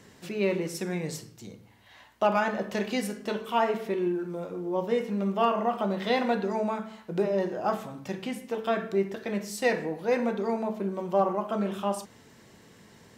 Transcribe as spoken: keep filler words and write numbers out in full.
في ل ثمانية وستين. طبعا التركيز التلقائي في وضعية المنظار الرقمي غير مدعومة عفوا التركيز التلقائي بتقنية السيرفو غير مدعومة في المنظار الرقمي الخاص